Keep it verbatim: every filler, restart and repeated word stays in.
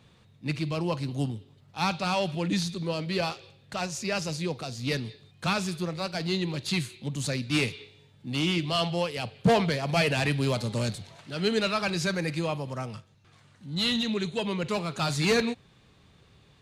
ni kibarua kingumu. Hata hao polisi tumewaambia kazi, siasa sio kazi yenu. Kazi tunataka nyinyi machifu mtusaidie ni hii mambo ya pombe ambayo inaharibu hii watoto wetu. Na mimi nataka niseme nikiwa hapa Murang'a, nyinyi mlikuwa mmetoka kazi yenu